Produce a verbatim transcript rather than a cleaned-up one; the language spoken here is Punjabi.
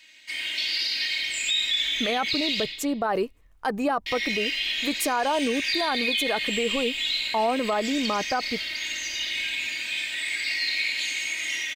ਮੈਂ ਆਪਣੇ ਬੱਚੇ ਬਾਰੇ ਅਧਿਆਪਕ ਦੇ ਵਿਚਾਰਾਂ ਨੂੰ ਧਿਆਨ ਵਿੱਚ ਰੱਖਦੇ ਹੋਏ ਆਉਣ ਵਾਲੀ ਮਾਤਾ ਪਿਤਾ